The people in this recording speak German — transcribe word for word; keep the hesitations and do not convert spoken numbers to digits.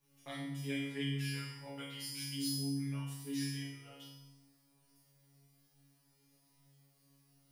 Fragt Ihren Regenschirm, ob er diesen Spießruten auf Fisch stehen wird.